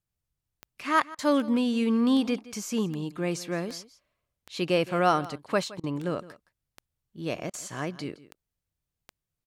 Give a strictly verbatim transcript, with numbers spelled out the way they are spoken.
Cat told me you needed to see me, Grace Rose. She gave her aunt a questioning look. Yes, I do.